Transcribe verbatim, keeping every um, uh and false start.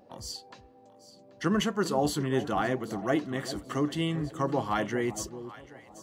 German Shepherds also need a diet with the right mix of protein, carbohydrates,